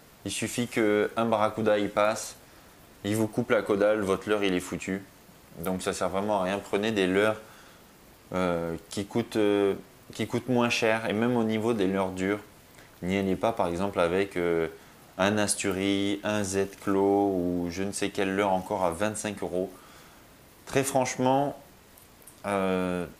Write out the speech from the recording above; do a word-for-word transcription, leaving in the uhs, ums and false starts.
Il suffit qu'un barracuda il passe, il vous coupe la caudale, votre leurre il est foutu. Donc ça sert vraiment à rien. Prenez des leurres euh, qui, coûtent, euh, qui coûtent moins cher, et même au niveau des leurres dures. N'y allez pas par exemple avec euh, un Asturi, un Z-Clos ou je ne sais quelle leurre encore à vingt-cinq euros. Très franchement, euh,